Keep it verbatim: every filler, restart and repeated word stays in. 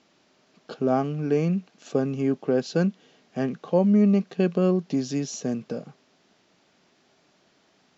Klang Lane Fernhill Crescent and Communicable Disease Centre